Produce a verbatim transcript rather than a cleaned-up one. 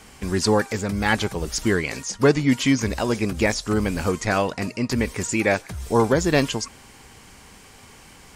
Resort is a magical experience, whether you choose an elegant guest room in the hotel, an intimate casita, or a residential